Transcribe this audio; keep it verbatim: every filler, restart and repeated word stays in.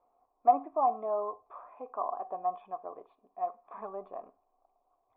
Many people I know prickle at the mention of religion. Uh, religion.